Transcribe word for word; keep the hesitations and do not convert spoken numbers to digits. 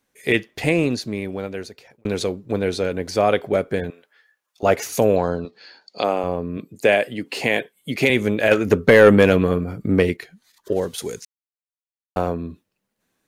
it pains me when there's a when there's a when there's an exotic weapon like Thorn um, that you can't you can't even at the bare minimum make orbs with. Um,